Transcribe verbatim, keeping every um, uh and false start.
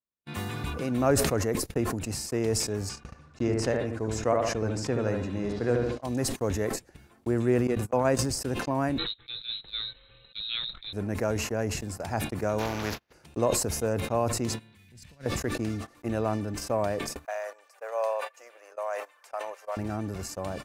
In most projects, people just see us as geotechnical, structural and civil engineers, but on this project, we're really advisors to the client. The negotiations that have to go on with lots of third parties. It's quite a tricky inner London site, and there are Jubilee Line tunnels running under the site.